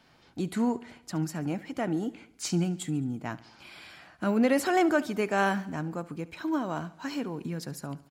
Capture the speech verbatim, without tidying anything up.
이 두 정상의 회담이 진행 중입니다. 오늘은 설렘과 기대가 남과 북의 평화와 화해로 이어져서